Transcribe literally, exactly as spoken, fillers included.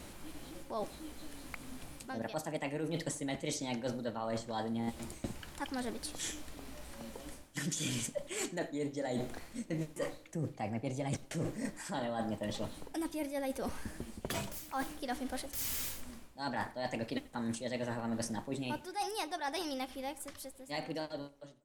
Wow. Dobra, Bagnie. Postawię tak równiutko symetrycznie, jak go zbudowałeś ładnie. Tak może być. Napierdzielaj tu, tak, napierdzielaj tu. Ale ładnie to wyszło. Napierdzielaj tu. O, kilof mi poszedł. Dobra, to ja tego kilofa mam świeżego, zachowamy go sobie na później. O, tutaj, nie, dobra, daj mi na chwilę, chcę przez to... Ja pójdę odłożyć